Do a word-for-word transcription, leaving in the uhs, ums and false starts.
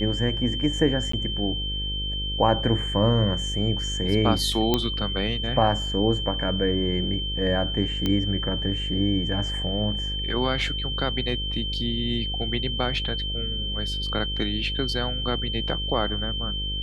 E os requisitos que seja assim, tipo, quatro fãs, cinco, seis. Espaçoso também, né? Espaçoso pra caber é, A T X, micro A T X, as fontes. Eu acho que um gabinete que combine bastante com essas características é um gabinete aquário, né, mano?